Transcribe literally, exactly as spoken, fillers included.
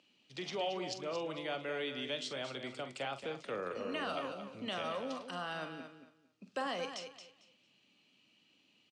Did you always know when you got married, eventually I'm going to become Catholic? Or, or no, okay. no. Um, but